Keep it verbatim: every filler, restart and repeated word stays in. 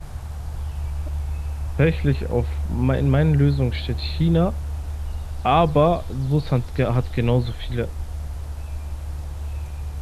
Tatsächlich auf mein, in meinen Lösungen steht China, aber Russland ge- hat genauso viele.